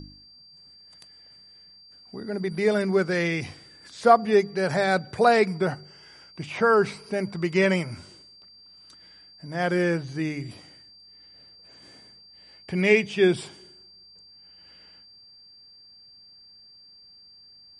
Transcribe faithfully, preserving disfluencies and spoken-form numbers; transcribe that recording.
We're going to be dealing with a subject that had plagued the, the church since the beginning. And that is the tenacious